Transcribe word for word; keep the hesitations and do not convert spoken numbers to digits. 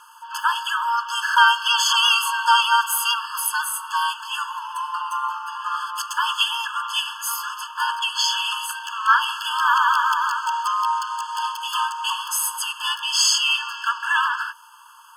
Твое дыхание жизнь дает силу созданию. В твоей руке судьба и жизнь моя. Я без тебя без сил, как прах.